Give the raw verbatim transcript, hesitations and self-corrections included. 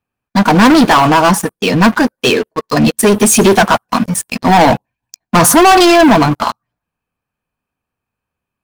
なんか涙を流すっていう、泣くっていうことについて知りたかったんですけど、まあその理由もなんか、